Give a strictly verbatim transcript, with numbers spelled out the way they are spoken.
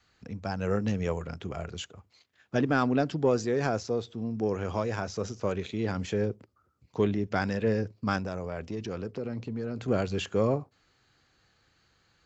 این بنرها رو نمی آوردن تو ورزشگاه. ولی معمولا تو بازی‌های حساس، تو اون برهه‌های حساس تاریخی همیشه کلی بنر من درآوردی جالب دارن که میارن تو ورزشگاه.